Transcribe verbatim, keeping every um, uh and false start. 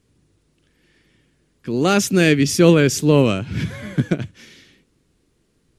Классное, веселое слово.